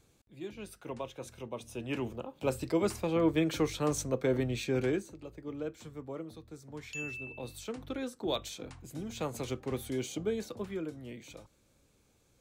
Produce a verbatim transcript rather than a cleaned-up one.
Wiesz, że skrobaczka skrobaczce nierówna? Plastikowe stwarzają większą szansę na pojawienie się rys, dlatego lepszym wyborem są te z mosiężnym ostrzem, które jest gładsze. Z nim szansa, że porysujesz szybę, jest o wiele mniejsza.